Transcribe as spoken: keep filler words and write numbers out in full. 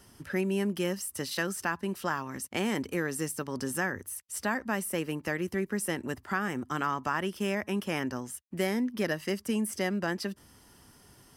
premium gifts to show-stopping flowers, and irresistible desserts. Start by saving thirty-three percent with Prime on all body care and candles. Then get a fifteen-stem bunch of